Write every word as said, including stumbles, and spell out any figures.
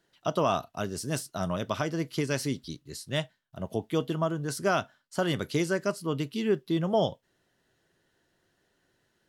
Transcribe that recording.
あとは、あれですね、あの、やっぱ排他的経済水域ですね。あの、国境っていうのもあるんですが、さらにやっぱ経済活動できるっていうのも、